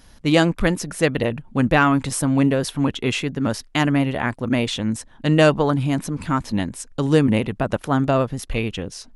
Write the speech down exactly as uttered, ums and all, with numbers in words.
The young prince exhibited, when bowing to some windows from which issued the most animated acclamations, a noble and handsome countenance, illuminated by the flambeau of his pages.